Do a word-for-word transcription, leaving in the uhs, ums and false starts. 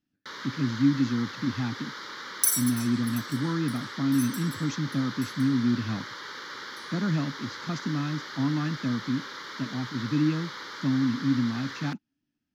Because you deserve to be happy. And now you don't have to worry about finding an in-person therapist near you to help. BetterHelp is customized online therapy that offers video, phone, and even live chat